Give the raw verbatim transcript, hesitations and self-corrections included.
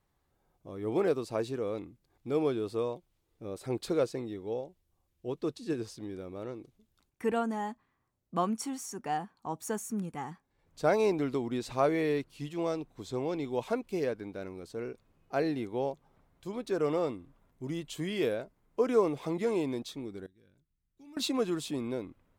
어, 요번에도 사실은 넘어져서 어, 상처가 생기고 옷도 찢어졌습니다만은 그러나 멈출 수가 없었습니다. 장애인들도 우리 사회의 귀중한 구성원이고 함께해야 된다는 것을 알리고, 두 번째로는 우리 주위에 어려운 환경에 있는 친구들에게 꿈을 심어줄 수 있는